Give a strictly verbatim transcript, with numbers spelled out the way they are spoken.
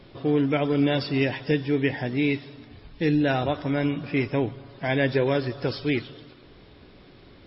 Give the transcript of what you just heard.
يقول بعض الناس يحتج بحديث إلا رقما في ثوب على جواز التصوير،